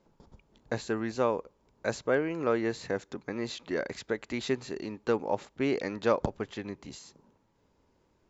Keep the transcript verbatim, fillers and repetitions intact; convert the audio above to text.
as A result aspiring lawyers have to manage their expectations in terms of pay and job opportunities